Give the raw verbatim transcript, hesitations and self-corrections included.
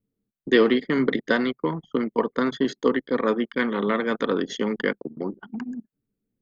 De origen británico, su importancia histórica radica en la larga tradición que acumula.